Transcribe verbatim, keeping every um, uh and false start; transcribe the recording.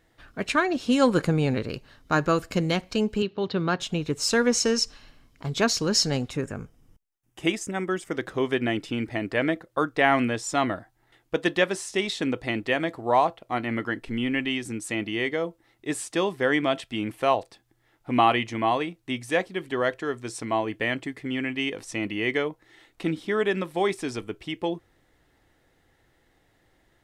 are trying to heal the community by both connecting people to much-needed services and just listening to them. Case numbers for the covid nineteen pandemic are down this summer, but the devastation the pandemic wrought on immigrant communities in San Diego is still very much being felt. Hamadi Jumali, the executive director of the Somali Bantu community of San Diego, can hear it in the voices of the people